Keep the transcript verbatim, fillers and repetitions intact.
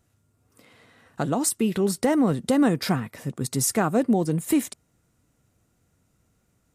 A Lost Beatles demo, demo track that was discovered more than fifty